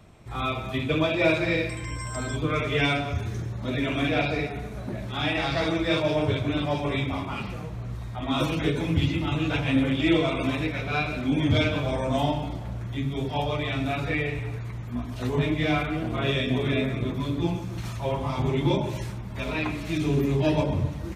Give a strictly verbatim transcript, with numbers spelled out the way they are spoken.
Digdamanya ase, Al-Qudra dia, Madinamanya ase, Ai akan dia khobor bekuna khobor ini papan. Amaru bekun biji manu tak hanya beliau kalau macam kata lumi ber tu korono itu khobor yang anda se Rohingya kaya yang boleh tertutup khobor mahburibo karena itu khobor.